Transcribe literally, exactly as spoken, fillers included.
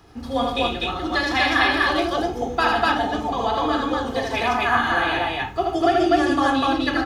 ทวงเก่งกูจะใช้หาก็เรื่องของกูป้าป้าของกูบอกว่าต้องมาต้องมากูจะใช้ทำอะไรอะไรอ่ะก็กูไม่มีเงินตอนนี้จะมา